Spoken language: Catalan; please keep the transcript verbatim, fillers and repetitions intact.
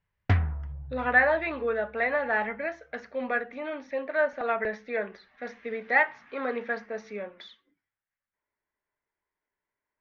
La gran avinguda plena d'arbres es convertí en un centre de celebracions, festivitats i manifestacions.